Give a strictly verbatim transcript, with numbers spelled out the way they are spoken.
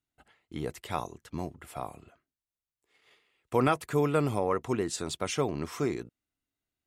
i ett kallt mordfall. På Nattkullen har polisens personskydd